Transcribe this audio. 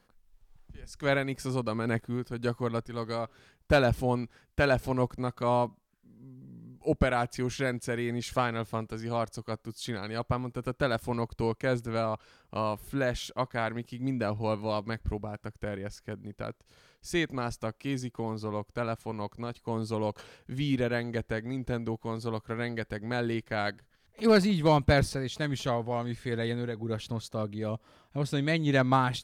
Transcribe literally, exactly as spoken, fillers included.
Square Enix az oda menekült, hogy gyakorlatilag a telefon, telefonoknak a operációs rendszerén is Final Fantasy harcokat tudsz csinálni. Apám mondta, tehát a telefonoktól kezdve a, a Flash akármikig mindenhol megpróbáltak terjeszkedni. Tehát szétmásztak kézikonzolok, telefonok, nagy konzolok, Wii-re rengeteg, Nintendo konzolokra rengeteg mellékág. Jó, ez így van persze, és nem is a valamiféle ilyen öreguras nosztalgia. Azt mondom, hogy mennyire más